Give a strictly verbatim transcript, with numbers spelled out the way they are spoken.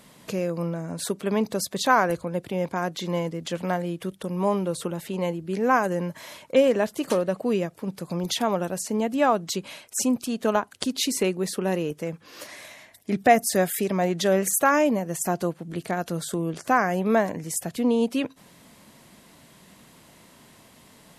che è un supplemento speciale con le prime pagine dei giornali di tutto il mondo sulla fine di Bin Laden, e l'articolo da cui appunto cominciamo la rassegna di oggi si intitola Chi ci segue sulla rete. Il pezzo è a firma di Joel Stein ed è stato pubblicato sul Time negli Stati Uniti.